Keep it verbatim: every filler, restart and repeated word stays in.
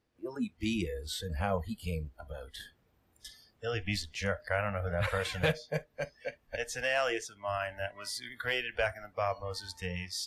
Billy B is and how he came about. Billy B's a jerk. I don't know who that person is. It's an alias of mine that was created back in the Bob Moses days.